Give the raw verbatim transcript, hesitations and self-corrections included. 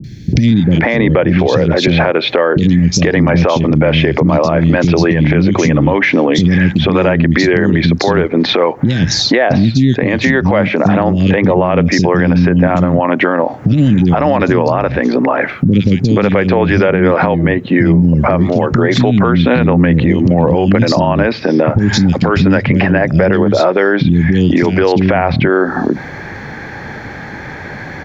Panty buddy, panty buddy for it. I just had to start getting myself in the best shape of my life, mentally and physically and emotionally, so that I could be there and be supportive. And so, yes, yes to answer your question, I don't think a lot of people are going to sit down and want to journal. I don't want to do a lot of things in life, but if I told you that it'll help make you a more grateful person, it'll make you more open and honest, and a, a person that can connect better with others, you'll build faster.